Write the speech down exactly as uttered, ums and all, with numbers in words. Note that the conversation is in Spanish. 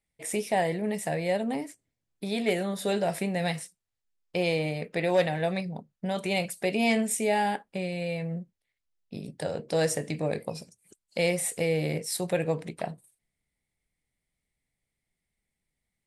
exija de lunes a viernes y le dé un sueldo a fin de mes. Eh, pero bueno, lo mismo, no tiene experiencia eh, y todo, todo ese tipo de cosas. Es eh, súper complicado.